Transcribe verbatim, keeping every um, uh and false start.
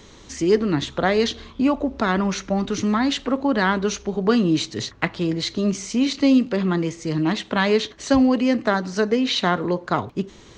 cedo nas praias e ocuparam os pontos mais procurados por banhistas. Aqueles que insistem em permanecer nas praias são orientados a deixar o local. E